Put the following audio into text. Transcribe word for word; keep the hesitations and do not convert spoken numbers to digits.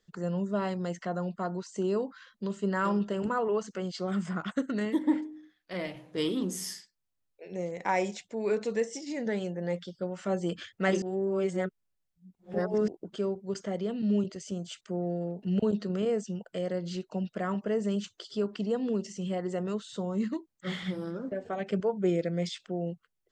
Coisa não vai, mas cada um paga o seu. No final não tem uma louça pra gente lavar, né? É, bem isso. É, aí, tipo, eu tô decidindo ainda, né, o que que eu vou fazer. Mas o exemplo, o que eu gostaria muito, assim, tipo, muito mesmo, era de comprar um presente que eu queria muito, assim, realizar meu sonho. Aham. Vai falar que é bobeira, mas, tipo,